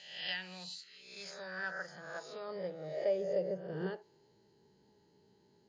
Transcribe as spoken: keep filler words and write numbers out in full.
ella nos hizo una presentación de los seis ejes temáticos